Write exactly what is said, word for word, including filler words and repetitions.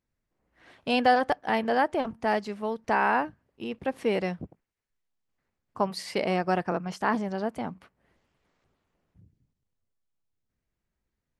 E ainda dá, ainda dá tempo, tá? De voltar e ir pra feira. Como se, é, agora acaba mais tarde, ainda dá tempo.